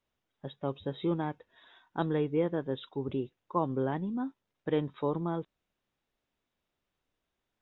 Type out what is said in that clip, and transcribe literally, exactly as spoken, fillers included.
Està obsessionat amb la idea de descobrir com l'ànima pren forma al cervell.